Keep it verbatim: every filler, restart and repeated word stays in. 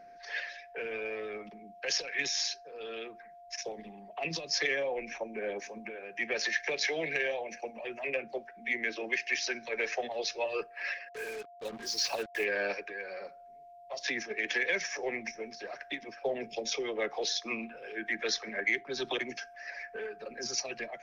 äh, besser ist äh, vom Ansatz her und von der, von der Diversifikation her und von allen anderen Punkten, die mir so wichtig sind bei der Fondsauswahl, äh, dann ist es halt der, der passive E T F, und wenn es der aktive Fonds trotz höherer Kosten äh, die besseren Ergebnisse bringt, äh, dann ist es halt der